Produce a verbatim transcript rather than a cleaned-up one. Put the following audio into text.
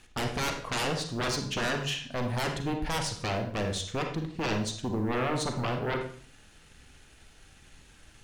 I thought Christ was a judge and had to be pacified by a strict adherence to the rules of my order.